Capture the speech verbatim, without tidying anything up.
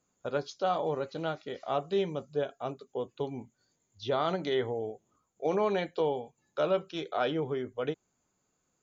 रचता और रचना के आदि मध्य अंत को तुम जान गए हो। उन्होंने तो कल्ब की आई हुई बड़ी